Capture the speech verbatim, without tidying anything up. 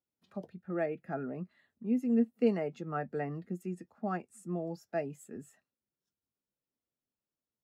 Poppy Parade colouring. I'm using the thin edge of my blend because these are quite small spaces.